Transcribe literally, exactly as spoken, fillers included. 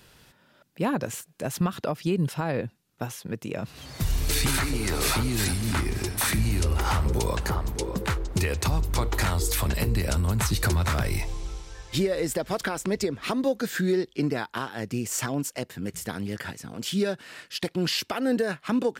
Ja, das, das macht auf jeden Fall was mit dir. Viel, viel, viel, viel Hamburg. Hamburg. Der Talk-Podcast von N D R neunzig Komma drei. Hier ist der Podcast mit dem Hamburg-Gefühl in der A R D Sounds-App mit Daniel Kaiser. Und hier stecken spannende Hamburg